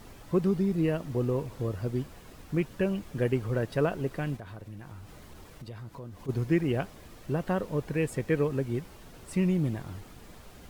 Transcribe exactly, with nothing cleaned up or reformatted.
ᱦᱩᱫᱦᱩᱫᱤ ᱨᱮᱭᱟᱜ ᱵᱚᱞᱚ ᱦᱚᱨ ᱦᱟᱹᱵᱤᱡ ᱢᱤᱫᱴᱟᱝ ᱜᱟᱹᱰᱤ ᱜᱷᱚᱲᱟ ᱪᱟᱞᱟᱜ ᱞᱮᱠᱟᱱ ᱰᱟᱦᱟᱨ ᱢᱮᱱᱟᱜᱼᱟ, ᱡᱟᱦᱟᱸ ᱠᱷᱚᱱ ᱦᱩᱫᱦᱩᱫᱤ ᱨᱮᱭᱟᱜ ᱞᱟᱛᱟᱨ ᱚᱛᱨᱮ ᱥᱮᱴᱮᱨᱚᱜ ᱞᱟᱹᱜᱤᱫ ᱥᱤᱬᱤ ᱢᱮᱱᱟᱜᱼᱟ ᱾